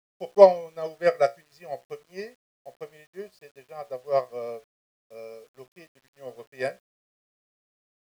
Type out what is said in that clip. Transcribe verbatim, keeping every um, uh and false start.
pourquoi on a ouvert la Tunisie en premier? En premier lieu, c'est déjà d'avoir euh, euh, l'O K de l'Union européenne.